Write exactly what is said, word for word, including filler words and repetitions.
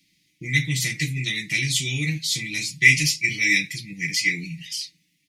Una constante fundamental en su obra son las bellas y radiantes mujeres y heroínas.